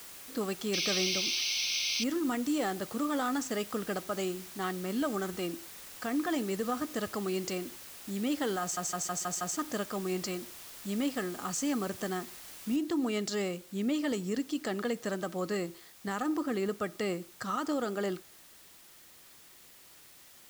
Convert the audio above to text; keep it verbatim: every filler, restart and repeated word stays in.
துவக்கி இருக்க வேண்டும். இருள் மண்டிய அந்த குறுகலான சிறைக்குள் கிடப்பதை நான் மெல்ல உணர்ந்தேன். கண்களை மெதுவாக திறக்க முயன்றேன். இமைகள் அச திறக்க முயன்றேன். இமைகள் அசைய மறுத்தன. மீண்டும் முயன்று இமைகளை இறுக்கி கண்களை திறந்தபோது நரம்புகள் இழுபட்டு காதோரங்களில்